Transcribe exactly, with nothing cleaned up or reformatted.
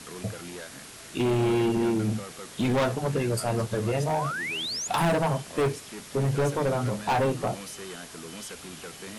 Y igual como te digo, o sea, los rellenos. Ah, hermano, te, te me estoy acordando, arepa.